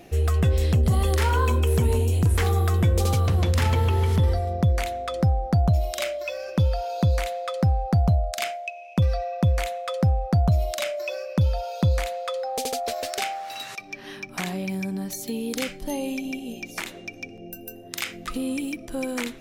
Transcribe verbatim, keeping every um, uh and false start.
Right in a seated place, people